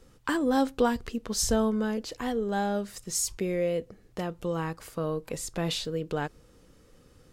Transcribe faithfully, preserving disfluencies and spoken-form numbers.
I love Black people so much. I love the spirit that Black folk, especially Black